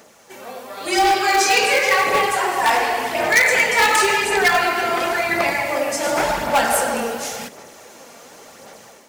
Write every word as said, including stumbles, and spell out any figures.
We all wear shades or jackets on Friday. You can't wear tank top shoes around and only wear your hair in a ponytail once a week.